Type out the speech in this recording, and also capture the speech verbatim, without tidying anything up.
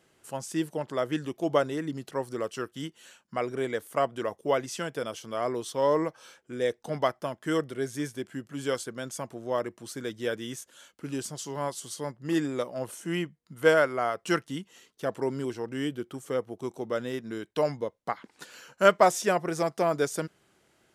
Offensive contre la ville de Kobane, limitrophe de la Turquie. Malgré les frappes de la coalition internationale au sol, les combattants kurdes résistent depuis plusieurs semaines sans pouvoir repousser les djihadistes. Plus de cent soixante mille ont fui vers la Turquie, qui a promis aujourd'hui de tout faire pour que Kobane ne tombe pas. Un patient présentant des symptômes